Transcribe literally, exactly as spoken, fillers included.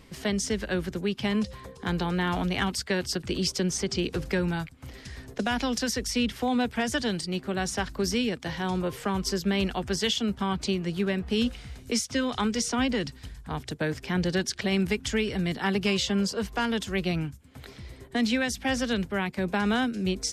offensive over the weekend and are now on the outskirts of the eastern city of Goma. The battle to succeed former President Nicolas Sarkozy at the helm of France's main opposition party, the U M P, is still undecided after both candidates claim victory amid allegations of ballot rigging. And U S President Barack Obama meets